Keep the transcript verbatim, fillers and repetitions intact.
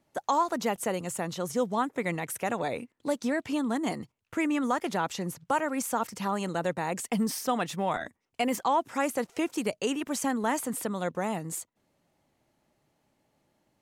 All the jet-setting essentials you'll want for your next getaway, like European linen, premium luggage options, buttery soft Italian leather bags, and so much more. And is all priced at fifty to eighty percent less than similar brands.